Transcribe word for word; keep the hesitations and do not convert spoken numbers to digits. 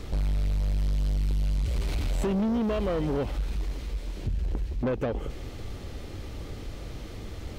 C'est minimum un mois, mettons.